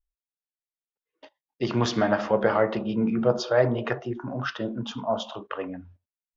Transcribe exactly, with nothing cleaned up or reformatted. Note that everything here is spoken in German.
Ich muss meine Vorbehalte gegenüber zwei negativen Umständen zum Ausdruck bringen.